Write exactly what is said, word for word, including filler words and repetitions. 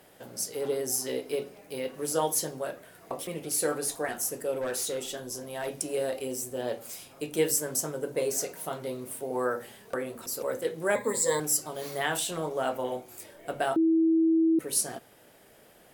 It is it it results in what community service grants that go to our stations, and the idea is that it gives them some of the basic funding for and so forth. It represents on a national level about percent